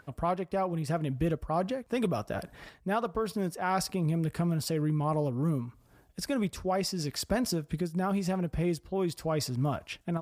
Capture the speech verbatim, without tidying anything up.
a project out when he's having to bid a project? Think about that. Now the person that's asking him to come in and say remodel a room, it's going to be twice as expensive because now he's having to pay his employees twice as much. And